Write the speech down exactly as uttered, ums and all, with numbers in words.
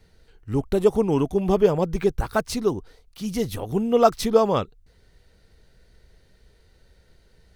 লোকটা যখন ওরকমভাবে আমার দিকে তাকাচ্ছিল, কি যে জঘন্য লাগছিল আমার!